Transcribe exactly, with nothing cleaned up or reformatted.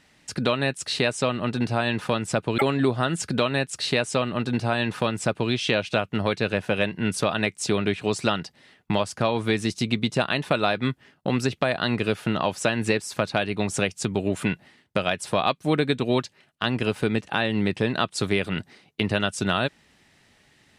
Donetsk, Cherson und in Teilen von Saporischschja. Luhansk, Donetsk, Cherson und in Teilen von Saporischschja starten heute Referenden zur Annexion durch Russland. Moskau will sich die Gebiete einverleiben, um sich bei Angriffen auf sein Selbstverteidigungsrecht zu berufen. Bereits vorab wurde gedroht, Angriffe mit allen Mitteln abzuwehren. International